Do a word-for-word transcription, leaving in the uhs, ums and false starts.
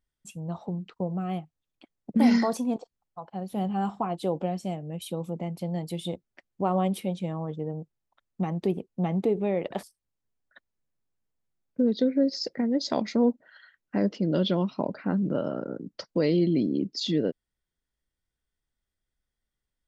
情的烘托，妈呀！但包青天真的好看，虽然他的画质我不知道现在有没有修复，但真的就是完完全全我觉得蛮对蛮对味儿的。对，就是小感觉小时候还有挺多这种好看的推理剧的。